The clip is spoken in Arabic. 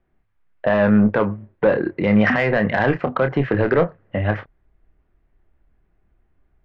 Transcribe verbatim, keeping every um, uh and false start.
أم طب يعني حاجة تانية، هل فكرتي في الهجرة؟ يعني هل